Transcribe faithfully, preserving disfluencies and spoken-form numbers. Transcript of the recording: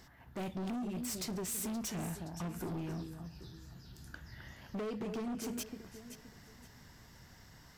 that leads to the center of the wheel. They begin to